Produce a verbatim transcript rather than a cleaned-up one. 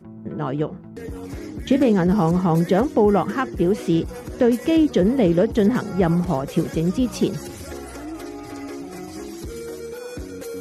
內容。儲備銀行行長布洛克表示，對基準利率進行任何調整之前，